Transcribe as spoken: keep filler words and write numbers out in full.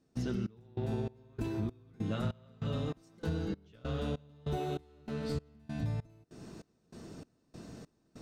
The Lord who loves the just.